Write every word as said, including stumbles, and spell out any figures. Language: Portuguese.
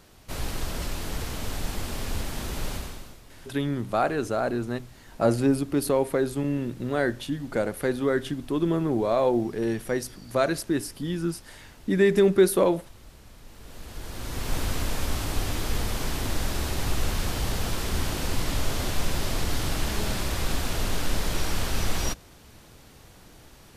Entra em várias áreas, né? Às vezes o pessoal faz um, um artigo, cara, faz o artigo todo manual, é, faz várias pesquisas, e daí tem um pessoal